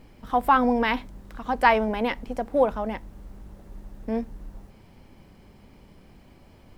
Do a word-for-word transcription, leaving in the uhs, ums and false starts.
เขาฟังมึงไหมเขาเข้าใจมึงไหมเนี่ยที่จะพูดเขาเนี่ย